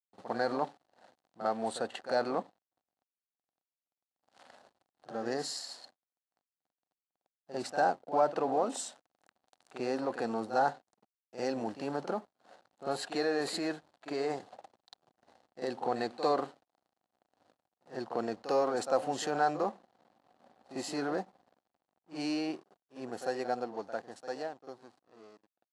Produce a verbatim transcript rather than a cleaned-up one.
ponerlo. Vamos a checarlo. Otra vez. Ahí está, cuatro volts, que es lo que nos da el multímetro. Entonces quiere decir que el conector, el conector está funcionando, sí sirve, y, y me está llegando el voltaje hasta allá. Entonces, eh,